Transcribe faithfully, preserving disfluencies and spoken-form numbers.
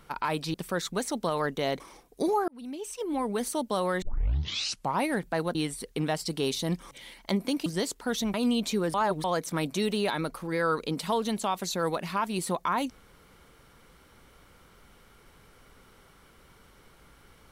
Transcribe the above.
I G, the first whistleblower, did. Or we may see more whistleblowers inspired by what is investigation and thinking, this person I need to as well, it's my duty, I'm a career intelligence officer or what have you. So I